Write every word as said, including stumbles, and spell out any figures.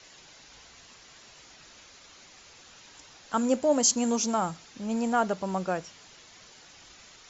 а мне помощь не нужна, мне не надо помогать.